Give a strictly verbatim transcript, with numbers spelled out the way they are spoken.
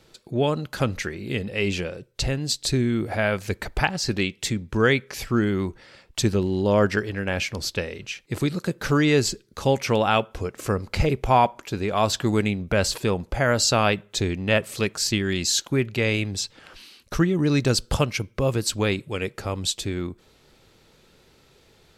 one country in Asia tends to have the capacity to break through to the larger international stage. If we look at Korea's cultural output, from K-pop to the Oscar-winning best film Parasite to Netflix series Squid Games, Korea really does punch above its weight when it comes to